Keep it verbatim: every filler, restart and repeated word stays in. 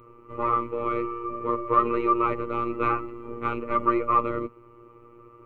farm boy were firmly united on that and every other